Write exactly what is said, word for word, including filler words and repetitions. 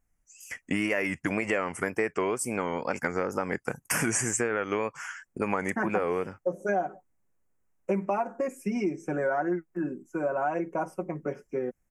Y ahí te humillaban frente de todos y no alcanzabas la meta. Entonces ese era lo, lo manipulador. O sea, en parte sí, se le da el, se le da el caso que, empe- que